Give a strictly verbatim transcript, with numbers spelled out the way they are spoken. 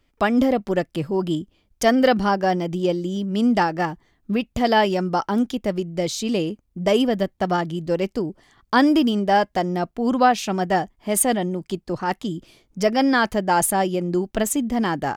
ಪಂಢರಪುರಕ್ಕೆ ಹೋಗಿ ಚಂದ್ರಭಾಗಾ ನದಿಯಲ್ಲಿ ಮಿಂದಾಗ ವಿಟ್ಠಲ ಎಂಬ ಅಂಕಿತವಿದ್ದ ಶಿಲೆ ದೈವದತ್ತವಾಗಿ ದೊರೆತು ಅಂದಿನಿಂದ ತನ್ನ ಪೂರ್ವಾಶ್ರಮದ ಹೆಸರನ್ನು ಕಿತ್ತುಹಾಕಿ ಜಗನ್ನಾಥದಾಸ ಎಂದು ಪ್ರಸಿದ್ಧನಾದ.